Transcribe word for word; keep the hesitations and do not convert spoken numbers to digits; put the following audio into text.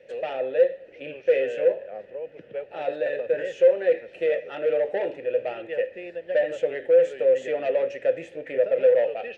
spalle il peso alle persone che hanno i loro conti nelle banche. Penso che questo sia una logica distruttiva per l'Europa.